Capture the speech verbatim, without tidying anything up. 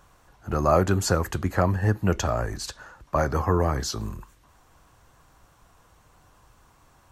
and allowed himself to become hypnotized by the horizon.